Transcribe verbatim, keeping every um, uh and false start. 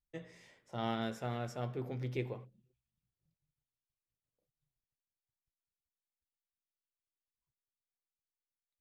C'est un, c'est un- c'est un peu compliqué, quoi.